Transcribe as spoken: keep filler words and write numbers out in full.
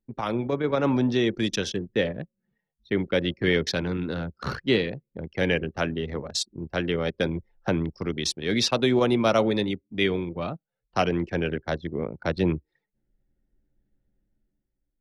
방법에 관한 문제에 부딪혔을 때 지금까지 교회 역사는 어, 크게 견해를 달리해 왔, 달리해왔던 한 그룹이 있습니다. 여기 사도 요한이 말하고 있는 이 내용과 다른 견해를 가지고 가진